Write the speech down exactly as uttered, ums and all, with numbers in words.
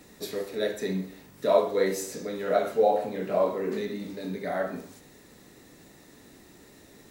For collecting dog waste when you're out walking your dog, or maybe even in the garden.